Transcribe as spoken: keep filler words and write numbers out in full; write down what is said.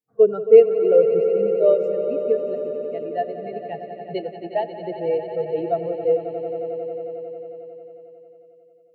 Conocer los distintos servicios, las especialidades médicas del hospital desde donde íbamos de